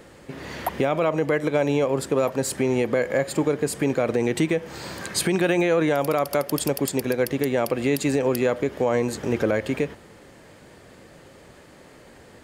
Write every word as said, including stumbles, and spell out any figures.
यहाँ पर आपने बेल्ट लगानी है और उसके बाद आपने स्पिन ये एक्स टू करके स्पिन कर देंगे, ठीक है। स्पिन करेंगे और यहाँ पर आपका कुछ ना कुछ निकलेगा, ठीक है। यहाँ पर ये चीज़ें और ये आपके कॉइन्स निकल आए, ठीक है।